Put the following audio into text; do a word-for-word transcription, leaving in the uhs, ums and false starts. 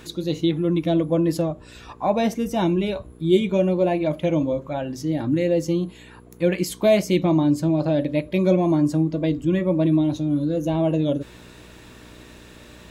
यसको चाहिँ safe load निकाल्नु पर्ने छ। अब यसले चाहिँ हामीले यही गर्नको लागि अप्ठ्यारो भएको कारणले चाहिँ हामीले यसलाई चाहिँ एउटा स्क्वायर सेपमा मान्छौँ अथवा एउटा रेक्टेङ्गलमा मान्छौँ। तपाईँ जुनै पनि मान्न सक्नुहुन्छ जहाँबाट गर्दा